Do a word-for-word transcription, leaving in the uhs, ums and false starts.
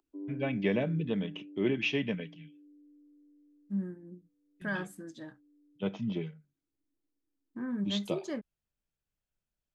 Fransızdan gelen mi demek? Öyle bir şey demek yani. Hmm, Fransızca. Latince. Hmm, Usta. Latince.